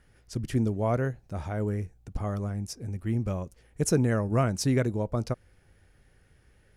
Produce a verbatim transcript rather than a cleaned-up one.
So between the water, the highway, the power lines, and the greenbelt, it's a narrow run. So you got to go up on top.